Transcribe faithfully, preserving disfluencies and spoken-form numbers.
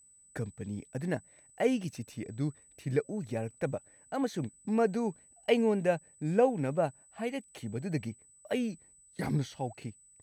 Company ꯑꯗꯨꯅ ꯑꯩꯒꯤ ꯆꯤꯊꯤ ꯑꯗꯨ ꯊꯤꯜꯂꯛꯎ ꯌꯥꯔꯛꯇꯕ ꯑꯃꯁꯨꯡ ꯃꯗꯨ ꯑꯩꯉꯣꯟꯗ ꯂꯧꯅꯕ ꯍꯥꯏꯔꯛꯈꯤꯕꯗꯨꯗꯒꯤ ꯑꯩ ꯌꯥꯝꯅ ꯁꯥꯎꯈꯤ꯫